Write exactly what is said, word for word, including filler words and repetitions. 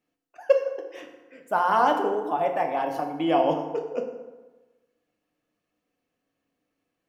สาธุขอให้แต่งงานครั้งเดียว